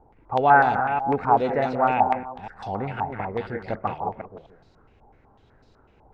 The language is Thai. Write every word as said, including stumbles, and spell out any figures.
เพราะว่าลูกค้าได้แจ้งว่าของที่หายไปก็คือกระเป๋า